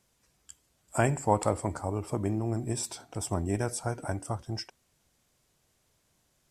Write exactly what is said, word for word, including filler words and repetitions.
Ein Vorteil von Kabelverbindungen ist, dass man jederzeit einfach den Stecker